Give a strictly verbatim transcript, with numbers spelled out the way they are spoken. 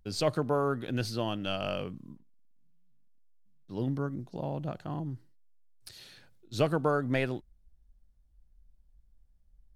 Zuckerberg, and this is on uh, Bloomberg Law dot com. Zuckerberg made